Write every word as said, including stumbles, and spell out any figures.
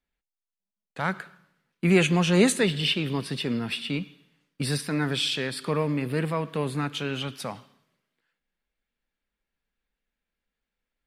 Tak? I wiesz, może jesteś dzisiaj w mocy ciemności i zastanawiasz się, skoro mnie wyrwał, to znaczy, że co?